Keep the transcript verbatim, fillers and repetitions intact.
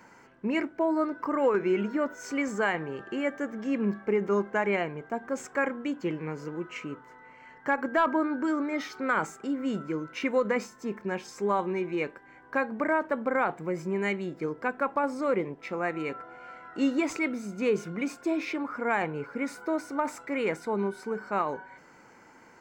Мир полон крови, льет слезами, и этот гимн пред алтарями так оскорбительно звучит. Когда бы он был меж нас и видел, чего достиг наш славный век, как брата брат возненавидел, как опозорен человек. И если б здесь, в блестящем храме, Христос воскрес, он услыхал,